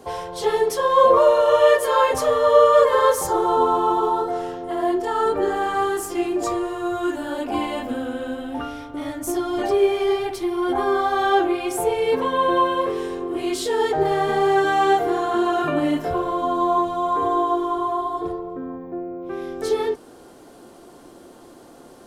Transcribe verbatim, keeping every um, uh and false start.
Gentle words are to the soul, and a blessing to the giver, and so dear to the receiver, we should never withhold. Gentle